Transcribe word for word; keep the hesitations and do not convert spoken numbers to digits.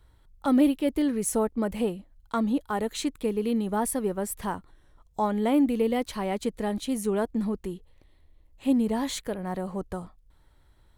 अमेरिकेतील रिसॉर्टमध्ये आम्ही आरक्षित केलेली निवासव्यवस्था ऑनलाइन दिलेल्या छायाचित्रांशी जुळत नव्हती हे निराश करणारं होतं.